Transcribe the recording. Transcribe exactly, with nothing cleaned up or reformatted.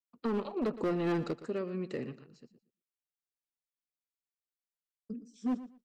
あの、音楽はね、なんかクラブみたいな感じ。